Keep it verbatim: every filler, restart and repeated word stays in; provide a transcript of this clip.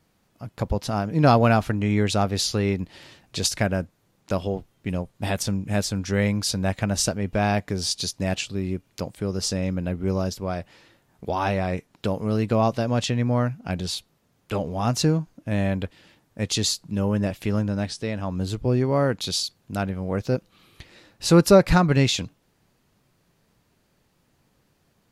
a couple of times. You know, I went out for New Year's, obviously, and just kind of the whole, you know, had some had some drinks, and that kind of set me back because just naturally you don't feel the same. And I realized why why I don't really go out that much anymore. I just don't want to, and it's just knowing that feeling the next day and how miserable you are. It's just not even worth it. So it's a combination.